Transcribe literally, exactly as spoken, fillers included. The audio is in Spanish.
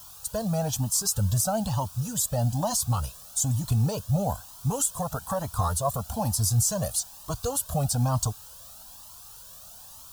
Spend management system designed to help you spend less money so you can make more. Most corporate credit cards offer points as incentives, but those points amount to